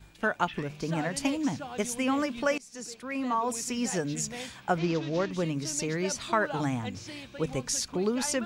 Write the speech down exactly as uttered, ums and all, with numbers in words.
for uplifting entertainment. It's the only place to stream all seasons of the award-winning series Heartland with exclusive